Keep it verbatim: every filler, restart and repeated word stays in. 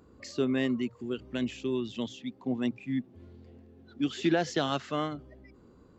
semaine, découvrir plein de choses, j'en suis convaincu. Ursula Séraphin,